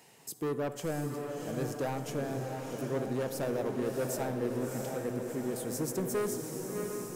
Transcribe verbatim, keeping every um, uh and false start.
This big uptrend and this downtrend, if we go to the upside, that'll be a good sign. Maybe we can target the previous resistances.